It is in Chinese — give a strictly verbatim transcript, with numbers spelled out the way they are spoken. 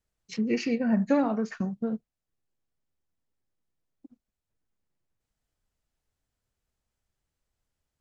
其实是一个很重要的成分。